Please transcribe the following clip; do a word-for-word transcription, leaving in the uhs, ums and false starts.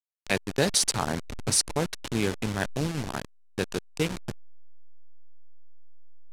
At that time it was quite clear in my own mind that the thing